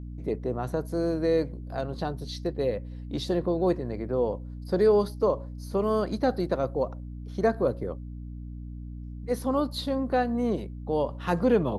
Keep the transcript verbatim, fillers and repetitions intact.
てて、摩擦であのちゃんとしてて、一緒にこう動いてんだけど、それを押すと、その板と板がこう開くわけよ。で、その瞬間に、こう、歯車を